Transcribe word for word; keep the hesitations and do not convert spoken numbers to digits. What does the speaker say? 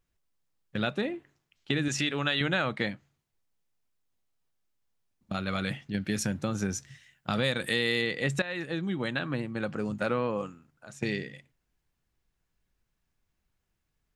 ¿Te late? ¿Quieres decir una y una o qué? Vale, vale, yo empiezo entonces. A ver, eh, esta es, es muy buena, me, me la preguntaron hace...